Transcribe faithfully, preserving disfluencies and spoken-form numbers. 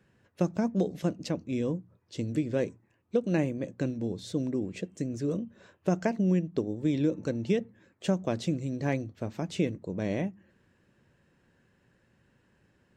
và các bộ phận trọng yếu. Chính vì vậy, lúc này mẹ cần bổ sung đủ chất dinh dưỡng và các nguyên tố vi lượng cần thiết cho quá trình hình thành và phát triển của bé.